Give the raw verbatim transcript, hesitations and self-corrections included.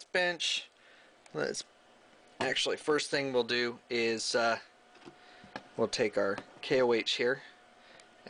bench. Let's actually, first thing we'll do is uh, we'll take our K O H here